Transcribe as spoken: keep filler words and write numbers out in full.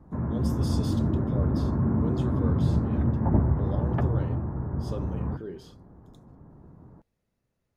Once the system departs, winds reverse and, along with the rain, suddenly increase.